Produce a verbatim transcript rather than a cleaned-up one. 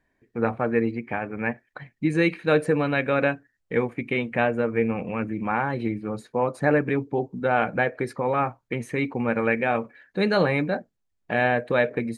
Os afazeres de casa, né? Diz aí que final de semana agora eu fiquei em casa vendo umas imagens, umas fotos, relembrei um pouco da, da época escolar, pensei como era legal. Tu ainda lembra, eh, tua época de